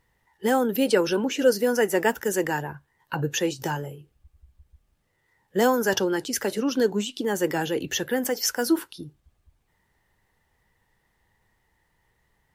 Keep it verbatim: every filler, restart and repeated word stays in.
Leon wiedział, że musi rozwiązać zagadkę zegara, aby przejść dalej. Leon zaczął naciskać różne guziki na zegarze i przekręcać wskazówki.